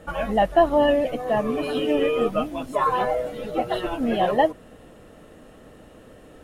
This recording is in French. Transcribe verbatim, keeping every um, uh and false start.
La parole est à Monsieur le ministre Cachemire Lavrier.